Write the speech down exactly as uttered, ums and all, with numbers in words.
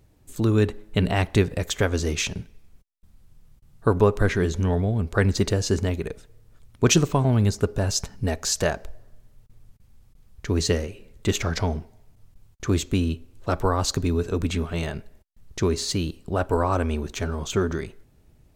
fluid, and active extravasation. Her blood pressure is normal and pregnancy test is negative. Which of the following is the best next step? Choice A, discharge home. Choice B, laparoscopy with O B G Y N. Choice C, laparotomy with general surgery.